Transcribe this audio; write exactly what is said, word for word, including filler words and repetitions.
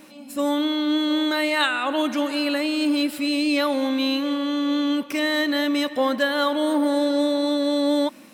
ثم يعرج إليه في يوم كان مقداره